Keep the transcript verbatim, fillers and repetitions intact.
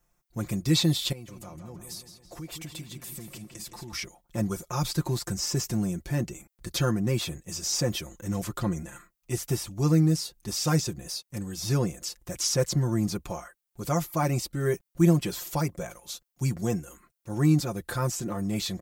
When conditions change without notice, quick strategic thinking is crucial. And with obstacles consistently impending, determination is essential in overcoming them. It's this willingness, decisiveness, and resilience that sets Marines apart. With our fighting spirit, we don't just fight battles, we win them. Marines are the constant our nation